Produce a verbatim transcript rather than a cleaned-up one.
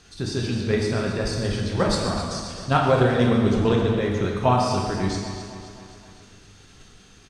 It's decisions based on a destination's restaurants, not whether anyone was willing to pay for the costs of producing